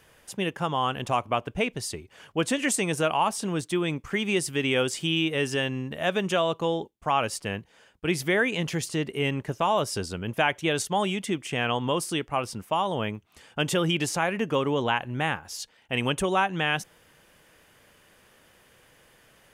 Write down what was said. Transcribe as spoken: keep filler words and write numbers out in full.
asked me to come on and talk about the papacy. What's interesting is that Austin was doing previous videos. He is an evangelical Protestant, but he's very interested in Catholicism. In fact, he had a small YouTube channel, mostly a Protestant following, until he decided to go to a Latin Mass. And he went to a Latin Mass.